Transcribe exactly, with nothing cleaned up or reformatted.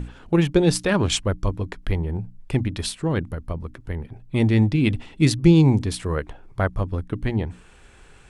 What has been established by public opinion can be destroyed by public opinion, and indeed is being destroyed by public opinion.